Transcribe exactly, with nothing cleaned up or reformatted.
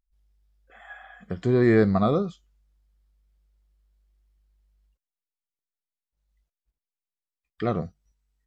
¿El tuyo vive en manadas? Claro.